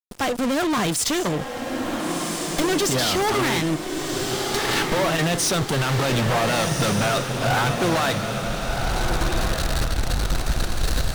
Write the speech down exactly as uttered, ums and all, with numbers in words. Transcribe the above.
fight for their lives too. And they're just yeah. children. Well, and that's something I'm glad you brought up about, uh, I feel like